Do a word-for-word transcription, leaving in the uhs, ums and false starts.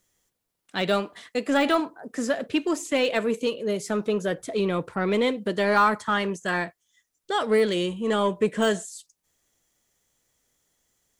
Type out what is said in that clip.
I don't, because I don't, because people say everything, there's some things that, you know, permanent, but there are times that not really, you know, because